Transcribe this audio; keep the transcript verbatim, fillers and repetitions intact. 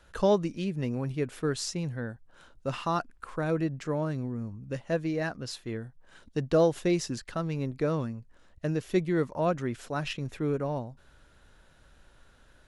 Called the evening when he had first seen her, the hot, crowded drawing-room, the heavy atmosphere, the dull faces coming and going, and the figure of Audrey flashing through it all.